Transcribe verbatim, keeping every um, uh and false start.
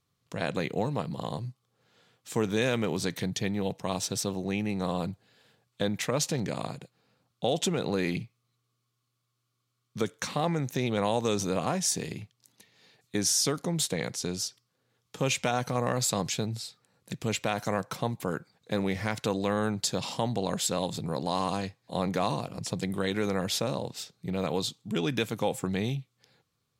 Bradley or my mom. For them, it was a continual process of leaning on and trusting God. Ultimately, the common theme in all those that I see is circumstances push back on our assumptions. They push back on our comfort, and we have to learn to humble ourselves and rely on God, on something greater than ourselves. You know, that was really difficult for me,